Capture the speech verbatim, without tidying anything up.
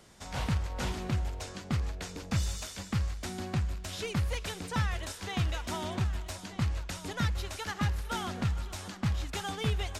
Tired of staying at home. Tonight she's gonna have fun. She's gonna leave it